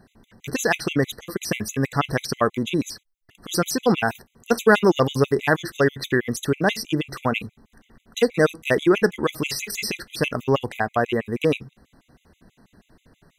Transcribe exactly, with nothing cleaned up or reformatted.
This actually makes perfect sense in the context of R P Gs. For some simple math, let's round the levels of the average player experience to a nice even twenty. Take note that you end up at roughly sixty-six percent of the level cap by the end of the game.